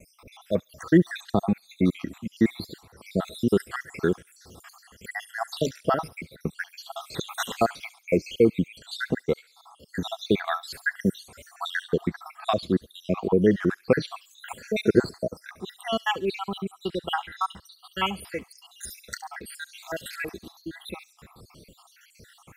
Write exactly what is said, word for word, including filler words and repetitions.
a pre-con used literature and plastic as Sophie that we could possibly or maybe replace them. We don't need about plastics.